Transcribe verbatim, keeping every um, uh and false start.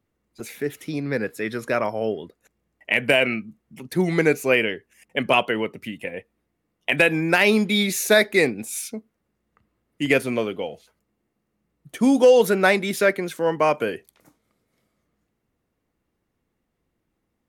Just fifteen minutes. They just got a hold. And then two minutes later, Mbappe with the P K. And then ninety seconds, he gets another goal. Two goals in ninety seconds for Mbappe.